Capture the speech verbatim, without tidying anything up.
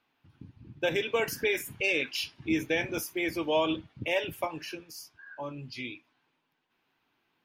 The Hilbert space H is then the space of all L functions on G.